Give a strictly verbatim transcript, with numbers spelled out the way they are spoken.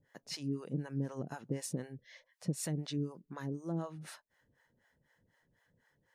to you in the middle of this and to send you my love